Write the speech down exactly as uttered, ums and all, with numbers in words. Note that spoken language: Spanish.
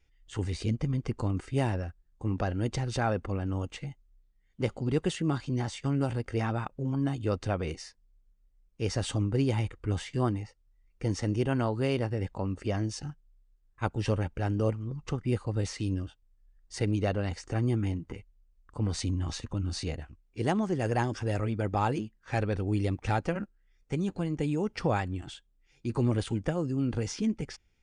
suficientemente confiada como para no echar llave por la noche, descubrió que su imaginación lo recreaba una y otra vez. Esas sombrías explosiones que encendieron hogueras de desconfianza, a cuyo resplandor muchos viejos vecinos se miraron extrañamente, como si no se conocieran. El amo de la granja de River Valley, Herbert William Clutter, tenía cuarenta y ocho años, y como resultado de un reciente